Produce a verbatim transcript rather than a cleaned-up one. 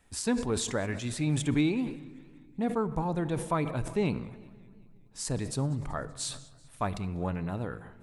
The simplest strategy seems to be never bother to fight a thing. Set its own parts, fighting one another.